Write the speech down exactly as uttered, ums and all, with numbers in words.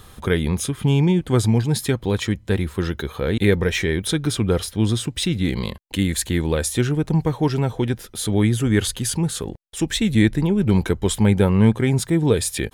украинцев не имеют возможности оплачивать тарифы ЖКХ и обращаются к государству за субсидиями. Киевские власти же в этом, похоже, находят свой изуверский смысл. Субсидии – это не выдумка постмайданной украинской власти.